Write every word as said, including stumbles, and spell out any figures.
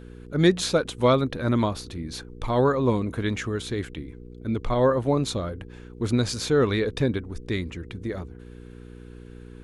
Amid such violent animosities, power alone could ensure safety, and the power of one side was necessarily attended with danger to the other.